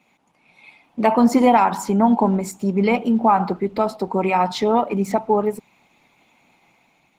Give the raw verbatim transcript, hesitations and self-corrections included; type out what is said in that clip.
Da considerarsi non commestibile in quanto piuttosto coriaceo e di sapore